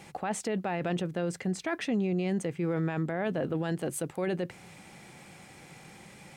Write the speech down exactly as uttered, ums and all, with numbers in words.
requested by a bunch of those construction unions, if you remember, the, the ones that supported the